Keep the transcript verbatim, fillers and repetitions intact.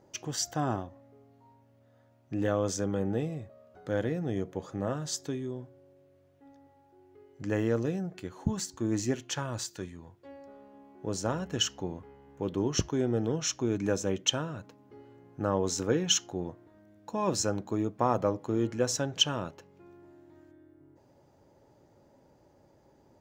став для озимини периною пухнастою, для ялинки хусткою зірчастою, у затишку подушкою-минушкою для зайчат, на узвишку ковзанкою-падалкою для санчат.